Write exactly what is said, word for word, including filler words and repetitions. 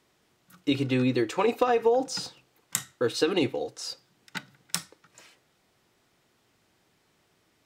You can do either twenty-five volts or seventy volts.